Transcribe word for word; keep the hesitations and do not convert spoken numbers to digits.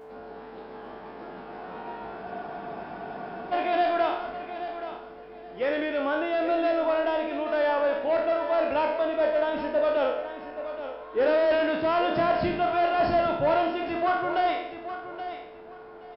ఎనిమిది మంది ఎమ్మెల్యేలు కొనడానికి నూట యాభై కోట్ల రూపాయలు బ్లాక్ మనీ పెట్టడానికి సిద్ధపడ్డారు. ఇరవై రెండు సార్లు ఛార్జ్ షీట్ లో పేరు రాశారు. ఫోరెన్సిక్ రిపోర్ట్లు ఉన్నాయి.